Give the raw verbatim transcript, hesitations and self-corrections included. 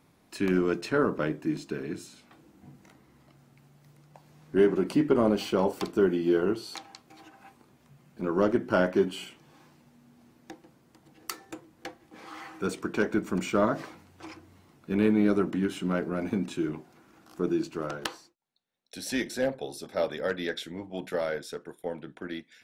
to a terabyte these days. You're able to keep it on a shelf for thirty years in a rugged package that's protected from shock and any other abuse you might run into for these drives. To see examples of how the R D X removable drives have performed in pretty